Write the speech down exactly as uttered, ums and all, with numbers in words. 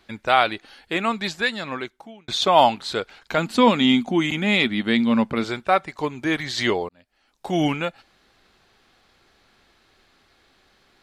e non disdegnano le cool songs, canzoni in cui i neri vengono presentati con derisione. Coon